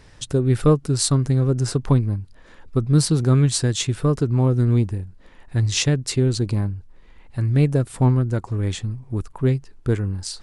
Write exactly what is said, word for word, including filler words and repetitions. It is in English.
that we felt this something of a disappointment, but Missus Gummidge said she felt it more than we did, and shed tears again, and made that former declaration with great bitterness.